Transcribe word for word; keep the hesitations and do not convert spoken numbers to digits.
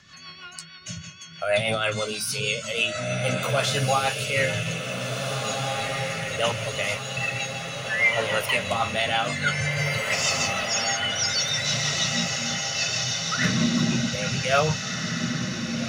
Okay, anyone, what do you see? Any, any question mark here? Nope, okay. Okay, let's get Bomb Man out. There we go.